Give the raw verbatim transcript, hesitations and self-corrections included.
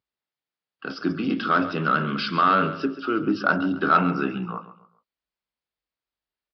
Das Gebiet reicht in einem schmalen Zipfel bis an die Dranse hinunter.